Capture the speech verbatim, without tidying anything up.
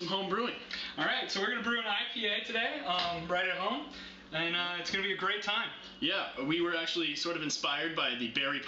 home brewing. All right, so we're gonna brew an I P A today, um, right at home, and uh, it's gonna be a great time. Yeah, we were actually sort of inspired by the berry